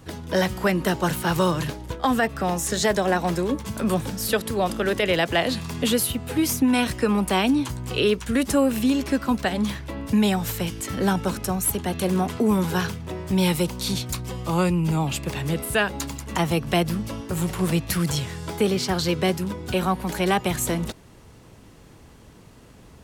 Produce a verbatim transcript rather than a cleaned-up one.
La cuenta, por favor. En vacances, j'adore la rando. Bon, surtout entre l'hôtel et la plage. Je suis plus mer que montagne et plutôt ville que campagne. Mais en fait, l'important, c'est pas tellement où on va, mais avec qui. Oh non, je peux pas mettre ça. Avec Badoo, vous pouvez tout dire. Téléchargez Badoo et rencontrez la personne